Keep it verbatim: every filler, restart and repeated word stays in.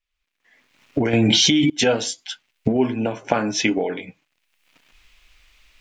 When he just would not fancy bowling.